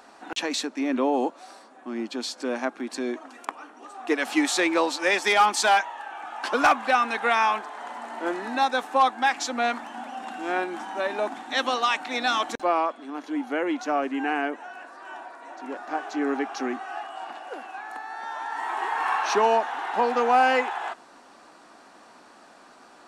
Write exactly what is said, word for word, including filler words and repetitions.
chase at the end, or are you just uh, happy to get a few singles? There's the answer. Club down the ground. Another Fog maximum. And they look ever likely now to... But you'll have to be very tidy now to get Paktia a victory. Short, pulled away.